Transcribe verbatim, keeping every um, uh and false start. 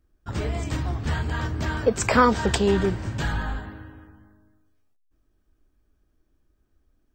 It's complicated.